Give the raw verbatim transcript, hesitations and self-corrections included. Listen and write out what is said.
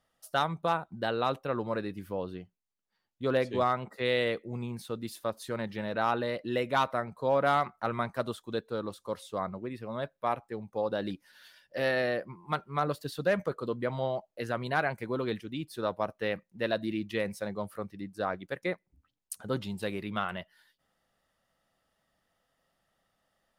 stampa, dall'altra l'umore dei tifosi. Io leggo sì. anche un'insoddisfazione generale legata ancora al mancato scudetto dello scorso anno, quindi secondo me parte un po' da lì. Eh, ma, ma allo stesso tempo, ecco, dobbiamo esaminare anche quello che è il giudizio da parte della dirigenza nei confronti di Inzaghi, perché ad oggi Inzaghi rimane